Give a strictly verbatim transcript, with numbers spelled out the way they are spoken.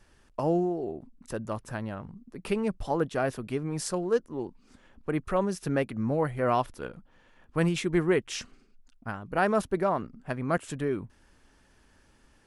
"Oh," said D'Artagnan, "the king apologized for giving me so little, but he promised to make it more hereafter, when he should be rich. Ah, but I must be gone, having much to do."